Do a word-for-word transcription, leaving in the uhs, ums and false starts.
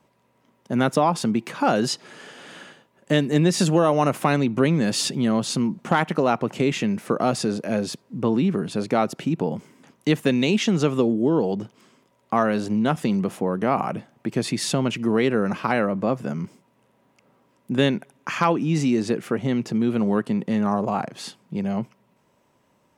And that's awesome because, and, and this is where I want to finally bring this, you know, some practical application for us as, as believers, as God's people. If the nations of the world are as nothing before God because he's so much greater and higher above them, then how easy is it for him to move and work in, in our lives, you know?